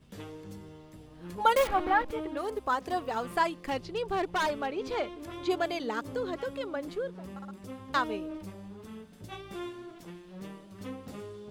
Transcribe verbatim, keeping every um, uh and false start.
મને હમણાં જ એક નોંધપાત્ર વ્યાવસાયિક ખર્ચની ભરપાઈ મળી છે, જે મને લાગતું હતું કે મંજૂર આવે.